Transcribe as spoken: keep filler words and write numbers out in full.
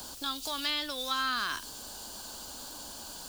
น้องกลัวแม่รู้ว่า